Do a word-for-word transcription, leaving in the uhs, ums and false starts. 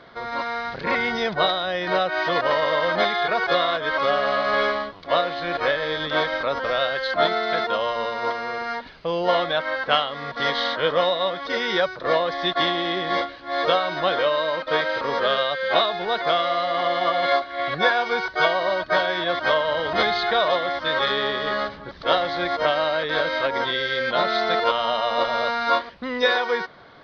Принимай на слоне, красавица, в ожерелье прозрачных озер. Ломят самки широкие просеки, самолеты кружат в облаках. Невысокое солнышко осени, зажигает огни на штыках. Невысокое